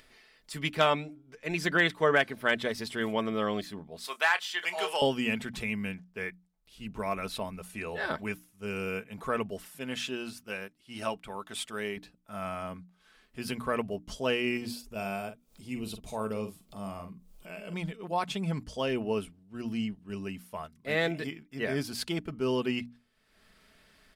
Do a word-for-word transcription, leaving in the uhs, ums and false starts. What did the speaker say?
to become – and he's the greatest quarterback in franchise history and won them their only Super Bowl. So that should – Think all, of all the entertainment that he brought us on the field yeah. with the incredible finishes that he helped orchestrate, um, his incredible plays that he was a part of. Um, I mean, watching him play was really, really fun. And he, yeah. his escapability –